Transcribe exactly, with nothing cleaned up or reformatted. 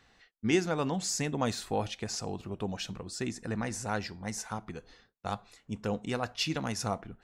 Mesmo ela não sendo mais forte que essa outra que eu estou mostrando para vocês, ela é mais ágil, mais rápida, tá? Então, e ela atira mais rápido.